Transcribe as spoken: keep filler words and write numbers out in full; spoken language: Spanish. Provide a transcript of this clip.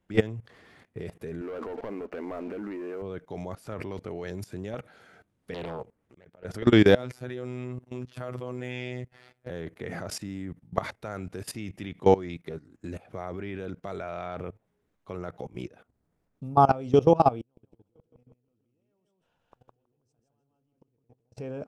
bien. Este, luego cuando te mande el video de cómo hacerlo te voy a enseñar, pero me parece que lo ideal sería un, un Chardonnay eh, que es así bastante cítrico y que les va a abrir el paladar con la comida. Maravilloso, Javi.